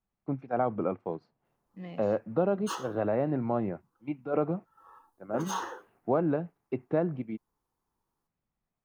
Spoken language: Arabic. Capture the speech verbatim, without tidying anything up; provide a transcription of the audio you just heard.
يكون في تلاعب بالالفاظ. ماشي. آه، درجه غليان الميه مية درجه، تمام، ولا التلج بي